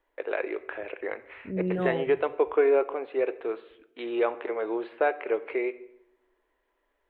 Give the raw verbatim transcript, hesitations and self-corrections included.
Eladio Carrión. Este año No. yo tampoco he ido a conciertos y aunque me gusta, creo que